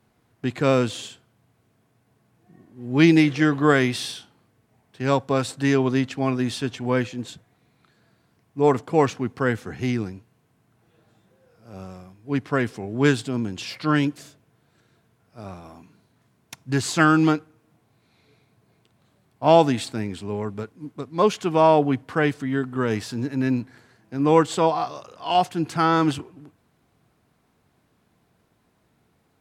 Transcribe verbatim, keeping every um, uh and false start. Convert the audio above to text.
because we need your grace to help us deal with each one of these situations. Lord, of course, we pray for healing. Uh, we pray for wisdom and strength, um, discernment, all these things, Lord. But but most of all, we pray for your grace. And and and, and Lord, so oftentimes